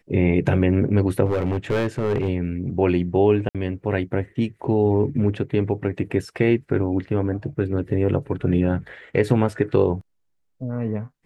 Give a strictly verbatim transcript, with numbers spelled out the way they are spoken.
Eh, también me gusta jugar mucho eso, en voleibol también por ahí practico, mucho tiempo practiqué skate, pero últimamente pues no he tenido la oportunidad. Eso más que todo. Ah, ya.